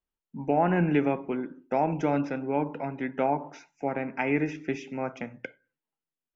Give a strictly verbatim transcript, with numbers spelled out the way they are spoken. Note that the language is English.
Born in Liverpool, Tom Johnson worked on the docks for an Irish fish merchant.